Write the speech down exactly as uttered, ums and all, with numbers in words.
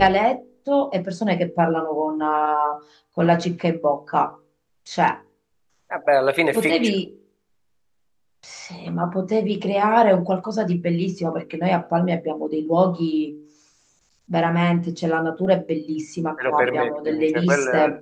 dialetto e persone che parlano con, eh, con la cicca in bocca. Cioè, Vabbè, alla fine è fiction. potevi, sì, ma potevi creare un qualcosa di bellissimo perché noi a Palmi abbiamo dei luoghi veramente, cioè la natura è bellissima Però qua, abbiamo permettimi, delle cioè, quel, viste.